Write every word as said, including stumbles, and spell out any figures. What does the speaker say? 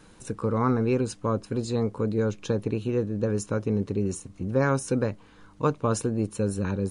Koronavirus potvrđen kod još četiri hiljade devetsto trideset dve osobe od posledica zaraze